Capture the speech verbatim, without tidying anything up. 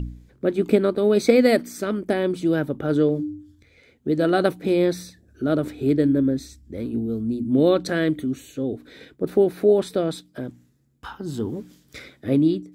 But you cannot always say that. Sometimes you have a puzzle with a lot of pairs, a lot of hidden numbers, then you will need more time to solve. But for four stars a puzzle, I need